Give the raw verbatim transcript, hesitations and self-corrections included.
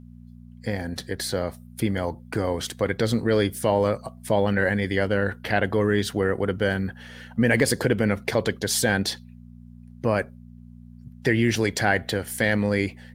and it's a female ghost, but it doesn't really fall fall under any of the other categories where it would have been. I mean, I guess it could have been of Celtic descent, but they're usually tied to family